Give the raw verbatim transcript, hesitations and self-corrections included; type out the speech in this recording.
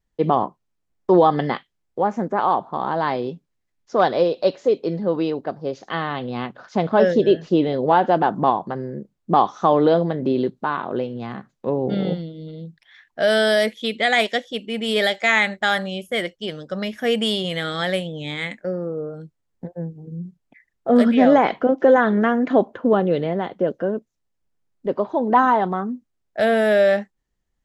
ไปบอกตัวมันอะว่าฉันจะออกเพราะอะไรส่วนไอ้ exit interview กับ เอช อาร์ เงี้ยฉันค่อยคิดอีกทีหนึ่งว่าจะแบบบอกมันบอกเขาเรื่องมันดีหรือเปล่าอะไรเงี้ยโอ้อืมเออคิดอะไรก็คิดดีๆแล้วกันตอนนี้เศรษฐกิจมันก็ไม่ค่อยดีเนาะอะไรอย่างเงี้ยเอออืมเออก็เดี๋ยวนั่นแหละก็กำลังนั่งทบทวนอยู่เนี่ยแหละเดี๋ยวก็เดี๋ยวก็คงได้อะมั้งเออ